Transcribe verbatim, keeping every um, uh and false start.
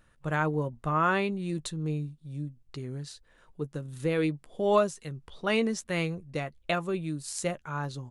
But I will bind you to me, you dearest, with the very poorest and plainest thing that ever you set eyes on.